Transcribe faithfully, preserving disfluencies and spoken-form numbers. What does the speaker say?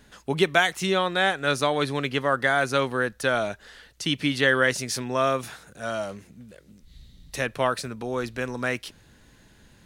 we'll get back to you on that. And as always, want to give our guys over at uh, T P J Racing some love. Um, Ted Parks and the boys, Ben LeMay